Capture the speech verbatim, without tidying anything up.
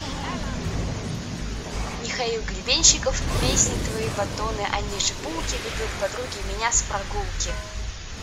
Михаил Гребенщиков, песни твои батоны, они же булки, ведут подруги меня с прогулки.